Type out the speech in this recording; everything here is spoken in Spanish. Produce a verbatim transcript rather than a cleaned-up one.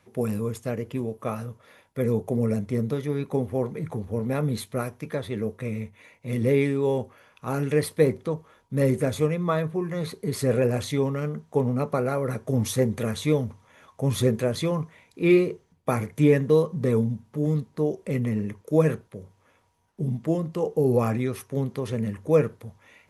puedo estar equivocado, pero como la entiendo yo y conforme, y conforme a mis prácticas y lo que he leído al respecto, meditación y mindfulness eh, se relacionan con una palabra, concentración, concentración y partiendo de un punto en el cuerpo, un punto o varios puntos en el cuerpo.